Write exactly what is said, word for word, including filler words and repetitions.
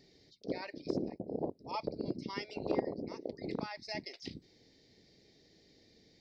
You gotta be, like, optimum timing here is not three to five seconds.